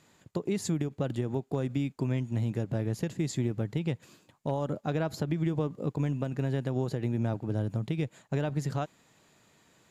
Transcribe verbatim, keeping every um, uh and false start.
तो इस वीडियो पर जो है वो कोई भी कमेंट नहीं कर पाएगा, सिर्फ इस वीडियो पर, ठीक है। और अगर आप सभी वीडियो पर कमेंट बंद करना चाहते हैं वो सेटिंग भी मैं आपको बता देता हूँ, ठीक है। अगर आप किसी खास